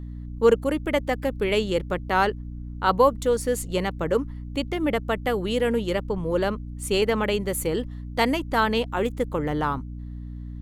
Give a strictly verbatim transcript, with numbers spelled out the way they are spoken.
ஒரு குறிப்பிடத்தக்க பிழை ஏற்பட்டால், அபோப்டோசிஸ் எனப்படும் திட்டமிடப்பட்ட உயிரணு இறப்பு மூலம் சேதமடைந்த செல் தன்னைத்தானே அழித்துக் கொள்ளலாம்.